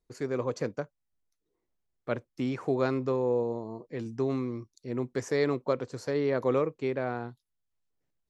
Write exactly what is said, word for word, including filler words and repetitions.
soy de los ochenta. Partí jugando el Doom en un P C, en un cuatrocientos ochenta y seis a color, que era